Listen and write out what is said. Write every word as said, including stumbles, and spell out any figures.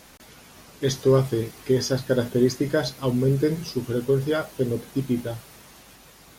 Esto hace que esas características aumenten su frecuencia fenotípica.